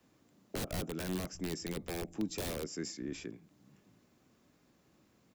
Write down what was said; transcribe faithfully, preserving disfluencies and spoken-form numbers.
What are the landmarks near Singapore Foochow Association?